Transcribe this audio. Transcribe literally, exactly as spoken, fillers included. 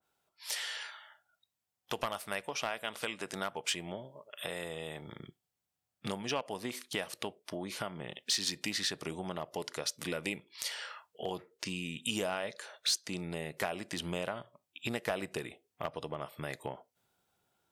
Το Παναθηναϊκός ΑΕΚ, αν θέλετε την άποψή μου, ε, νομίζω αποδείχθηκε αυτό που είχαμε συζητήσει σε προηγούμενα podcast, δηλαδή ότι η ΑΕΚ στην καλή της μέρα είναι καλύτερη από τον Παναθηναϊκό.